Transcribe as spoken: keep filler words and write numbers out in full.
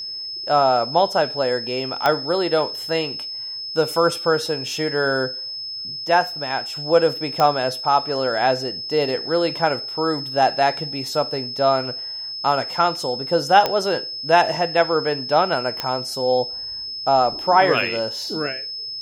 uh, multiplayer game, I really don't think the first-person shooter deathmatch would have become as popular as it did. It really kind of proved that that could be something done on a console, because that wasn't that had never been done on a console uh, prior right, to this. Right.